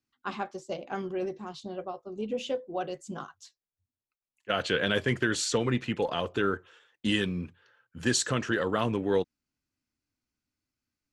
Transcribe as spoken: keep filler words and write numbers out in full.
I have to say, I'm really passionate about the leadership, what it's not. Gotcha. And I think there's so many people out there in this country, around the world,